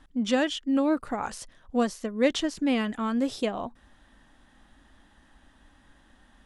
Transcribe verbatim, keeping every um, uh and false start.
Judge Norcross was the richest man on the hill.